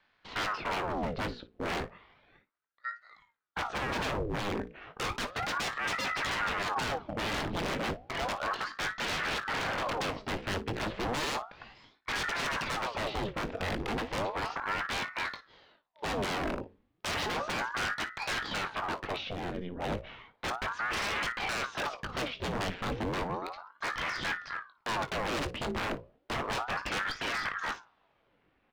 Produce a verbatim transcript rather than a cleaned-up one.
sacrilegious or that's a little weird. It's different because for me, conversations with them in the first person, oh no, it's not from a Christianity, right? It's this Christian life of the world. I guess I believe people that love their conversations.